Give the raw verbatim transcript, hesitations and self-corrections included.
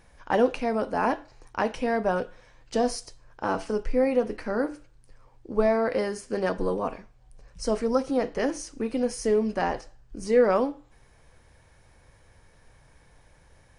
I don't care about that. I care about just uh, for the period of the curve, where is the nail below water? So if you're looking at this, we can assume that zero